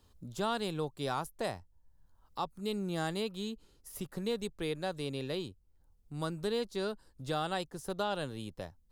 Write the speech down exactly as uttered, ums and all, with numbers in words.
ज्हारें लोकें आस्तै अपने ञ्याणें गी सिक्खने दी प्रेरणा देने लेई मंदरें च जाना इक सधारण रीत ऐ।